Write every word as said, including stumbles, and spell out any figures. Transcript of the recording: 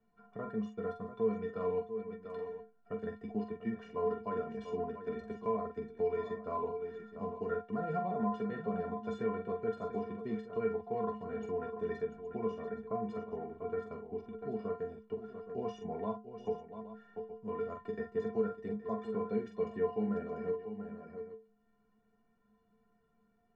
Rakennusviraston toimitalo, toimitalo rakennettiin kuusikymmentäyksi, Lauri Pajamies suunnitteli, sitten Kaartin poliisitalo on purettu. Mä en ole ihan varma, onko se betonia, mutta se oli tuhatyhdeksänsataakuusikymmentäviisi, Toivo Korhonen suunnitteli sen Kulosaaren kansakoulu, tuhatyhdeksänsataakuusikymmentäkuusi rakennettu, Osmo Lappo oli arkkitehti, ja se purettiin kaksituhattayksitoista jo homeena.